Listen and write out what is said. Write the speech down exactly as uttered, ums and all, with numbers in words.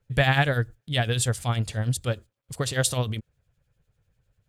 bad, or yeah, those are fine terms. But of course, Aristotle would be